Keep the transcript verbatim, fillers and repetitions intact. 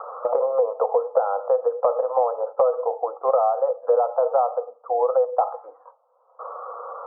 mantenimento costante del patrimonio storico-culturale della casata di Tours et Taxis.